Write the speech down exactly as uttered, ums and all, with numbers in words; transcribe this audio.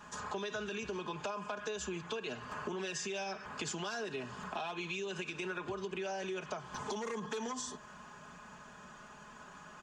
cometan delito, me contaban parte de sus historias. Uno me decía que su madre ha vivido desde que tiene recuerdo privada de libertad. ¿Cómo rompemos